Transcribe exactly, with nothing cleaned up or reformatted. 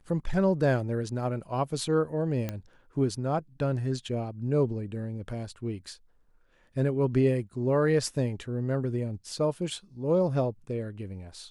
From Pennell down, there is not an officer or man who has not done his job nobly during the past weeks, and it will be a glorious thing to remember the unselfish, loyal help they are giving us.